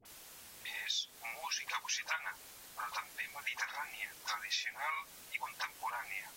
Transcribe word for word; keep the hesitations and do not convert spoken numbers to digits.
És música occitana, però també mediterrània, tradicional i contemporània.